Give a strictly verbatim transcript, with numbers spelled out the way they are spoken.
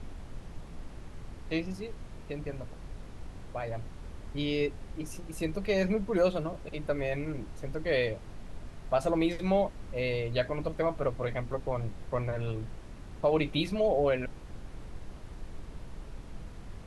Sí, sí, sí, sí entiendo. Vaya. Y, y, si- y siento que es muy curioso, ¿no? Y también siento que pasa lo mismo eh, ya con otro tema, pero por ejemplo con, con el favoritismo o el